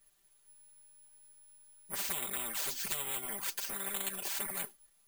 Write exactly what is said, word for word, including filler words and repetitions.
まあそうね、そちらはもう普通にその